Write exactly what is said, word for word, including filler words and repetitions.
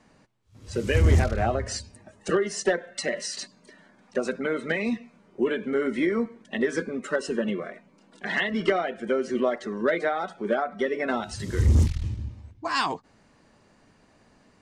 So there we have it, Alex. A three-step test. Does it move me? Would it move you? And is it impressive anyway? A handy guide for those who like to rate art without getting an arts degree. Wow!